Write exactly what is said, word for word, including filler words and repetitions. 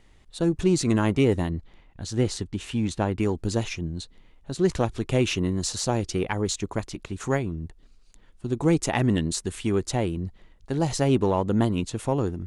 So pleasing an idea, then, as this of diffused ideal possessions has little application in a society aristocratically framed, for the greater eminence the few attain, the less able are the many to follow them.